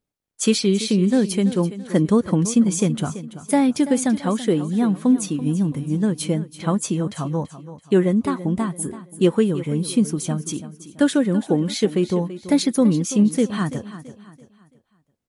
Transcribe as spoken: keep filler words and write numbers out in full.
其实是娱乐圈中很多童星的现状。在这个像潮水一样风起云涌的娱乐圈，潮起又潮落，有人大红大紫，也会有人迅速消极。都说人红是非多，但是做明星最怕的